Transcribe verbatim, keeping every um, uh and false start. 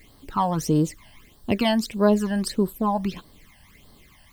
policies against residents who fall behind